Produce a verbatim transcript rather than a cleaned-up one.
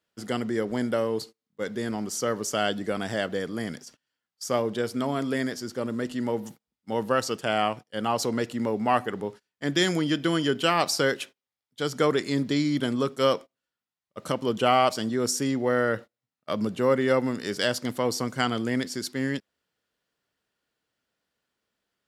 it's going to be a Windows, but then on the server side, you're going to have that Linux. So just knowing Linux is going to make you more, more versatile and also make you more marketable. And then when you're doing your job search, just go to Indeed and look up a couple of jobs, and you'll see where a majority of them is asking for some kind of Linux experience.